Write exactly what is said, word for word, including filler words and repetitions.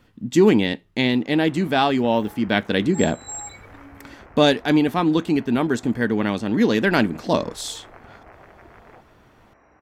doing it. And, and I do value all the feedback that I do get. But, I mean, if I'm looking at the numbers compared to when I was on Relay, they're not even close.